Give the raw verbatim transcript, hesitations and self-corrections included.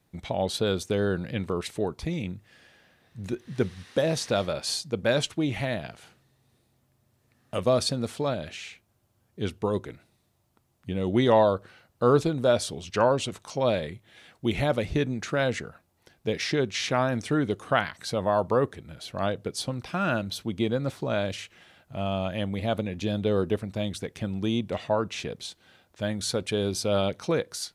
And Paul says there in, in verse fourteen, the, the best of us, the best we have of us in the flesh is broken. You know, we are earthen vessels, jars of clay. We have a hidden treasure that should shine through the cracks of our brokenness, right? But sometimes we get in the flesh uh, and we have an agenda or different things that can lead to hardships, things such as uh, cliques.